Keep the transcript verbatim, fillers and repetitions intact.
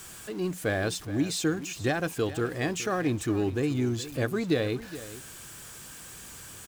lightning-fast research, data filter, and charting tool they use every day